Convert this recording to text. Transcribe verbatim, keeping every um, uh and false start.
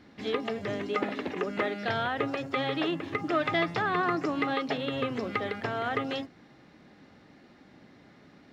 motor car में चढ़ी गोटसा घुमरी motor car में